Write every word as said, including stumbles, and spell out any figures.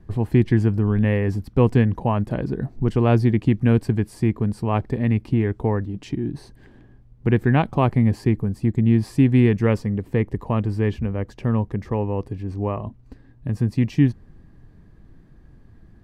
features of the Rene is its built-in quantizer, which allows you to keep notes of its sequence locked to any key or chord you choose. But if you're not clocking a sequence, you can use C V addressing to fake the quantization of external control voltage as well. And since you choose